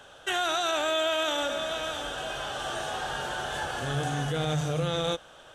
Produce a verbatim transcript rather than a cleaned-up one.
قهران